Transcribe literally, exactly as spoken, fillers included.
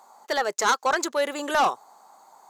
வச்சா குறைஞ்சு போயிருவீங்களோ?